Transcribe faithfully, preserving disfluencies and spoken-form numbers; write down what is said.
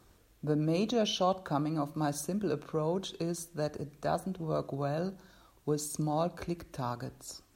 The major shortcoming of my simple approach is that it doesn't work well with small click targets.